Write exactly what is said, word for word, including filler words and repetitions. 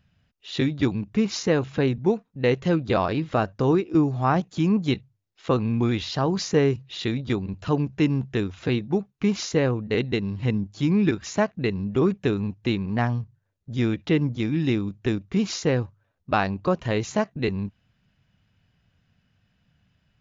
Sử dụng Pixel Facebook để theo dõi và tối ưu hóa chiến dịch. Phần mười sáu C. Sử dụng thông tin từ Facebook Pixel để định hình chiến lược xác định đối tượng tiềm năng. Dựa trên dữ liệu từ Pixel, bạn có thể xác định